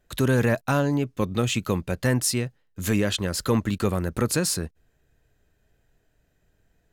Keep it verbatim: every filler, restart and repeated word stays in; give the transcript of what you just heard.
które realnie podnosi kompetencje, wyjaśnia skomplikowane procesy